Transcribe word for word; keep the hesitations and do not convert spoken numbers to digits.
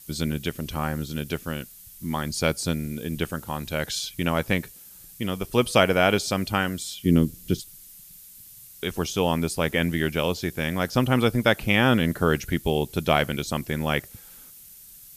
was in a different times and a different mindsets and in different contexts. You know, I think, you know, the flip side of that is sometimes, you know, just if we're still on this like envy or jealousy thing, like sometimes I think that can encourage people to dive into something like,